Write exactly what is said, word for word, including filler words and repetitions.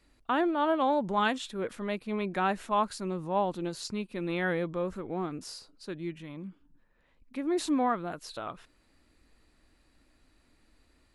I'm not at all obliged to it for making me Guy Fawkes in the vault and a sneak in the area both at once, said Eugene. Give me some more of that stuff.